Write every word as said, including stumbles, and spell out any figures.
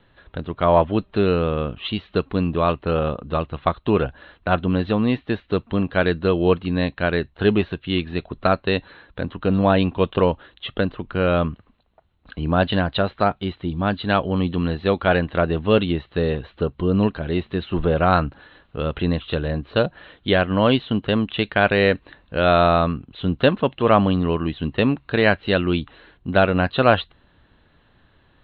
pentru că au avut uh, și stăpâni de o altă, de o altă factură. Dar Dumnezeu nu este stăpân care dă ordine care trebuie să fie executate pentru că nu ai încotro, ci pentru că imaginea aceasta este imaginea unui Dumnezeu care într-adevăr este stăpânul, care este suveran uh, prin excelență, iar noi suntem cei care uh, suntem făptura mâinilor Lui, suntem creația Lui, dar în același